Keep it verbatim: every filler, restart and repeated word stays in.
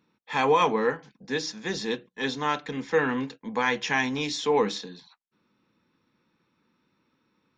However, this visit is not confirmed by Chinese sources.